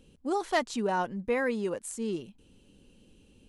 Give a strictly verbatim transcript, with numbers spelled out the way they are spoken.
We'll fetch you out and bury you at sea.